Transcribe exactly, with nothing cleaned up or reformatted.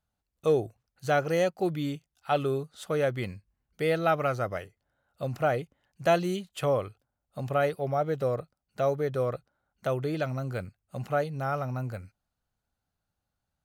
औ जाग्राया कबि आलु सयाबिन बे लाब्रा जाबाय ओमफ्राय दालि झल ओमफ्राय अमा बेदर दाउ बेदर दाउदै लांनांगोन ओमफ्राय ना लांनांगोन।